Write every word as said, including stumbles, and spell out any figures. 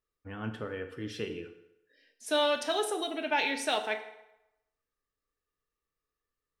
Right on, Tori. I appreciate you. So tell us a little bit about yourself. I